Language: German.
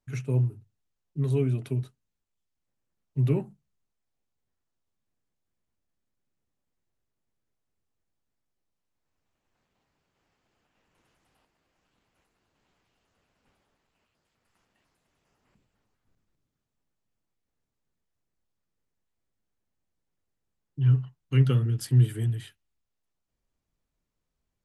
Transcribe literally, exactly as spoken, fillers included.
gestorben bin. Bin sowieso tot. Und du? Ja, bringt dann mir ziemlich wenig.